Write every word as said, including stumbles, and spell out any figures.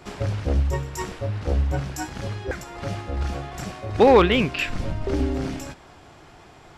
Oh, Link!